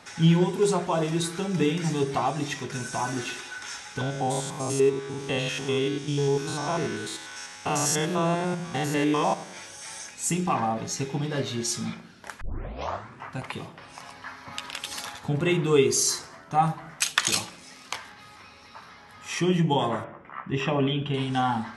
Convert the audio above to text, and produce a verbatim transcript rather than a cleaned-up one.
Em outros aparelhos também, no meu tablet, que eu tenho tablet, então eu posso fazer o teste dele em outros aparelhos. Essa aí, ó, sem palavras, recomendadíssimo. Tá aqui, ó. Comprei dois, tá? Aqui, ó. Show de bola. Deixar o link aí na,